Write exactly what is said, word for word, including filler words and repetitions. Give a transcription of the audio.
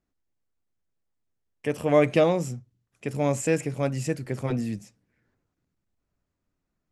quatre-vingt-quinze, quatre-vingt-seize, quatre-vingt-dix-sept ou quatre-vingt-dix-huit?